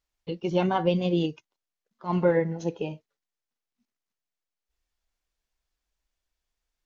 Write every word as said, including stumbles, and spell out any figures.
el que se llama Benedict Cumber, no sé qué.